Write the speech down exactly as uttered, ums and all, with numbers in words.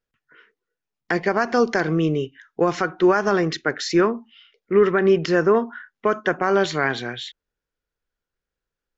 Acabat el termini o efectuada la inspecció, l'urbanitzador pot tapar les rases.